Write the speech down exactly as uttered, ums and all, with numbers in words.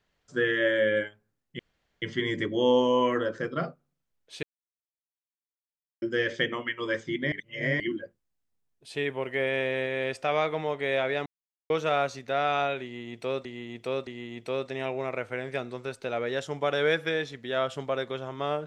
de Infinity War, etcétera, Sí, de fenómeno de cine es increíble. sí, porque estaba como que había cosas y tal, y todo, y todo, y todo tenía alguna referencia, entonces te la veías un par de veces y pillabas un par de cosas más.